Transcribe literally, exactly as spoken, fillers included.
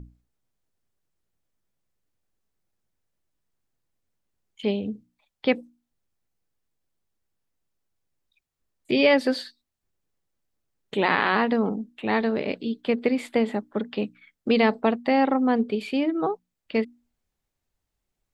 Sí, que sí, eso es claro, claro, eh, y qué tristeza, porque mira, aparte de romanticismo, que